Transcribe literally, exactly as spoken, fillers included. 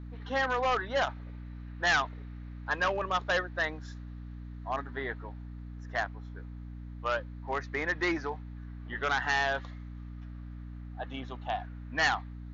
Camera loaded, yeah. Now, I know one of my favorite things on a vehicle is capless fill. But, of course, being a diesel, you're going to have a diesel cap. Now,